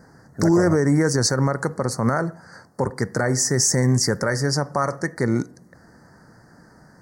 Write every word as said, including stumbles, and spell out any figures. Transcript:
Tú deberías de hacer marca personal porque traes esencia, traes esa parte que... El,